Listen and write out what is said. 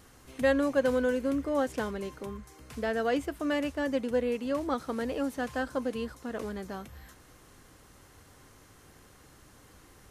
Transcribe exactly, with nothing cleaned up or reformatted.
درنو قدمونو لیدونکو السلام علیکم. دا د وایس اف امریکا د ډیو ریډیو ماخمنه او ساته خبري خبرونه ده.